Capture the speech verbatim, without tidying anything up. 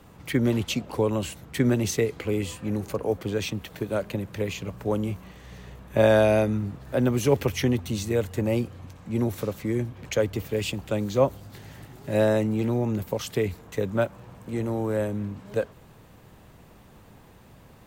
too many cheap corners, too many set plays, you know, for opposition to put that kind of pressure upon you. Um, and there was opportunities there tonight, you know, for a few. We tried to freshen things up. And, you know, I'm the first to, to admit, you know, um, that